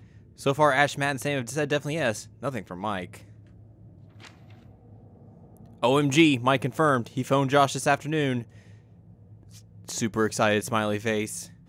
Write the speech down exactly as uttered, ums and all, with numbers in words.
So far, Ash, Matt, and Sam have said definitely yes. Nothing from Mike. O M G, Mike confirmed. He phoned Josh this afternoon. Super excited, smiley face.